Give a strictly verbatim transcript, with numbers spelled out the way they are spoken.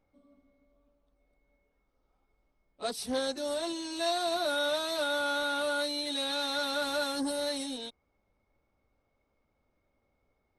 أشهد أن لا إله إلا